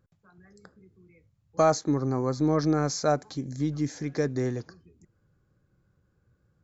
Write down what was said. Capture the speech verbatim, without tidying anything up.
пасмурно возможны осадки в виде фрикаделек